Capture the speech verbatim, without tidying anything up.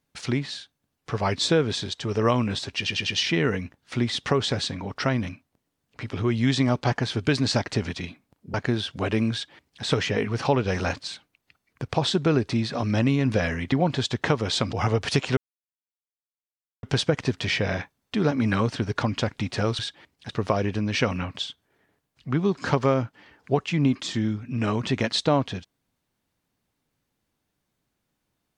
fleece, provide services to other owners such as shearing, fleece processing or training. People who are using alpacas for business activity, alpacas, weddings, associated with holiday lets. The possibilities are many and varied. Do you want us to cover some or have a particular perspective to share? Do let me know through the contact details as provided in the show notes. We will cover what you need to know to get started.